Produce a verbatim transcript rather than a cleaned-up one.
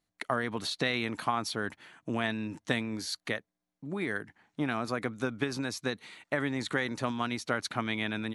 are able to stay in concert when things get weird. You know, it's like a, the business that everything's great until money starts coming in, and then